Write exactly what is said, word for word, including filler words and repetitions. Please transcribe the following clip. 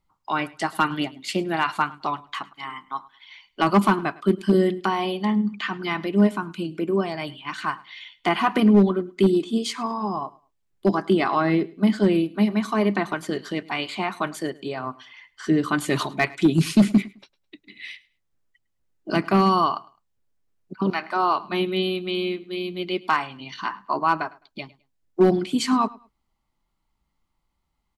ออยจะฟังอย่างเช่นเวลาฟังตอนทำงานเนาะเราก็ฟังแบบเพลินๆไปนั่งทำงานไปด้วยฟังเพลงไปด้วยอะไรอย่างเงี้ยค่ะแต่ถ้าเป็นวงดนตรีที่ชอบปกติอะออยไม่เคยไม่ไม่ค่อยได้ไปคอนเสิร์ตเคยไปแค่คอนเสิร์ตเดียวคือคอนเสิร์ตของแบ็คพิงค์แล้วก็พวกนั้นก็ไม่ไม่ไม่ไม่ไม่ไม่ได้ไปเนี่ยค่ะเพราะว่าแบบอย่างวงที่ชอบ